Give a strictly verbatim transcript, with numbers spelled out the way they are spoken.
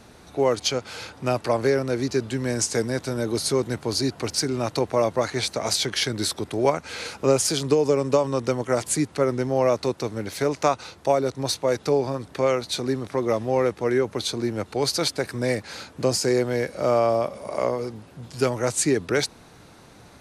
që në pranverën e vitit dy mijë e njëzet e një të negociohet një pozitë për cilën ato paraprakisht as që kishin diskutuar, dhe siç ndodhë rëndom në demokracitë perëndimore ato të mirëfillta, palët mos pajtohen për qëllime programore, por jo për qëllime postesh, tek ne, do se jemi uh, uh, demokracie bresht.